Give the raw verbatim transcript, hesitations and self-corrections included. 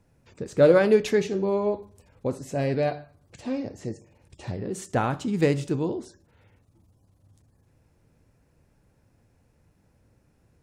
Let's go to our nutrition book. What's it say about potatoes? It says potatoes, starchy vegetables.